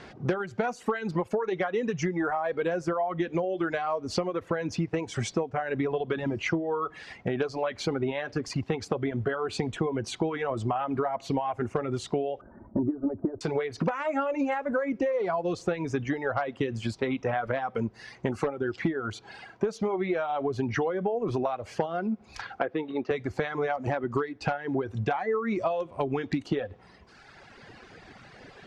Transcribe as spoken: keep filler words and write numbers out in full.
They're his best friends before they got into junior high, but as they're all getting older now, some of the friends he thinks are still trying to be a little bit immature, and he doesn't like some of the antics. He thinks they'll be embarrassing to him at school. You know, his mom drops him off in front of the school and gives him a kiss and waves, "Goodbye, honey, have a great day." All those things that junior high kids just hate to have happen in front of their peers. This movie uh, was enjoyable. It was a lot of fun. I think you can take the family out and have a great time with Diary of a Wimpy Kid.